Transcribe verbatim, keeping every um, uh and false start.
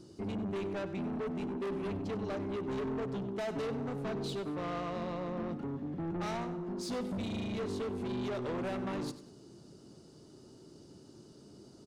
Inne cavillo di vecchio l'aglio dello tutta tempo faccio fa. Ah, Sofia, Sofia, oramai